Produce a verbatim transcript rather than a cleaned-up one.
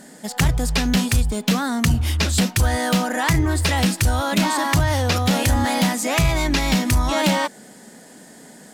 Las cartas que me hiciste tú a mí, no se puede borrar nuestra historia. No se puede borrar, porque yo me las sé de memoria. Yeah.